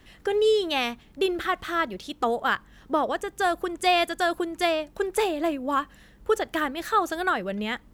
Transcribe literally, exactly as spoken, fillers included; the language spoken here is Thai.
ก็นี่ไงดินพาดพาดอยู่ที่โต๊ะอ่ะบอกว่าจะเจอคุณเจจะเจอคุณเจคุณเจอะไรวะผู้จัดการไม่เข้าซะหน่อยวันเนี้ย